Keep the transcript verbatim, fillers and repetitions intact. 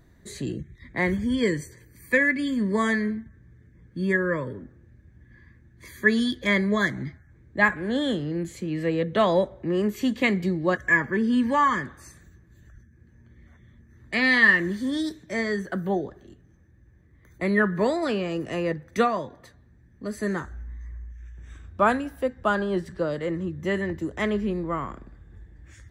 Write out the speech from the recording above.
She and he is thirty-one year old. Three and one. That means he's an adult, means he can do whatever he wants. And he is a boy. And you're bullying an adult. Listen up. Bunny Thick Bunny is good and he didn't do anything wrong.